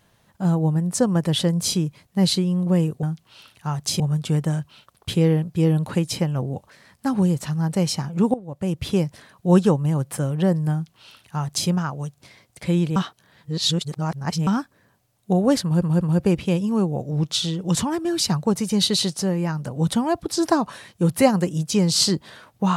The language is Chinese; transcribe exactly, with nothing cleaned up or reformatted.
呃，我们这么的生气，那是因为我啊，我们觉得别人别人亏欠了我。那我也常常在想，如果我被骗，我有没有责任呢？啊，起码我可以啊，啊，我为什么会会会被骗？因为我无知，我从来没有想过这件事是这样的，我从来不知道有这样的一件事。哇，